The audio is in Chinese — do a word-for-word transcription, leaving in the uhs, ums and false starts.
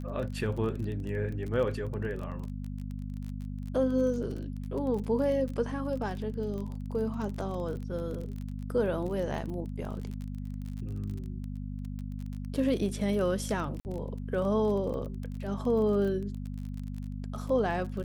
呃，结婚，你你你没有结婚这一栏吗？呃，我不会，不太会把这个规划到我的个人未来目标里。嗯，就是以前有想过，然后然后后来不